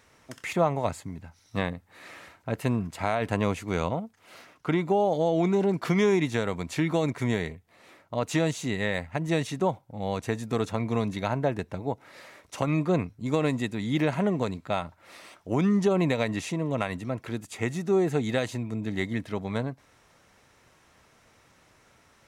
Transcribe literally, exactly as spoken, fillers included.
꼭 필요한 것 같습니다. 네. 하여튼 잘 다녀오시고요. 그리고 어, 오늘은 금요일이죠, 여러분. 즐거운 금요일. 어, 지연 씨, 예, 한지연 씨도 어, 제주도로 전근 온 지가 한 달 됐다고. 전근, 이거는 이제 또 일을 하는 거니까 온전히 내가 이제 쉬는 건 아니지만 그래도 제주도에서 일하신 분들 얘기를 들어보면은